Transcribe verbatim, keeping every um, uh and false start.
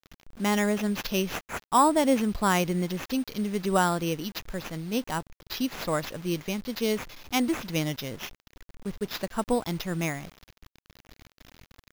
mannerisms, tastes, all that is implied in the distinct individuality of each person make up the chief source of the advantages and disadvantages with which the couple enter marriage.